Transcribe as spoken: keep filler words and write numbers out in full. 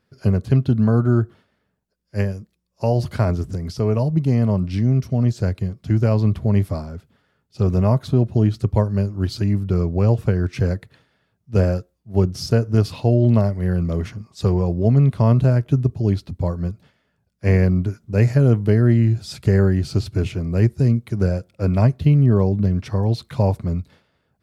an attempted murder, and all kinds of things. So it all began on June twenty-second, two thousand twenty-five. So the Knoxville Police Department received a welfare check that would set this whole nightmare in motion. So a woman contacted the police department, and they had a very scary suspicion. They think that a nineteen-year-old named Charles Kaufman